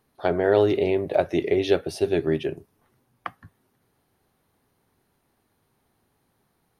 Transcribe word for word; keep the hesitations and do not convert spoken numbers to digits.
Primarily aimed at the Asia-Pacific region.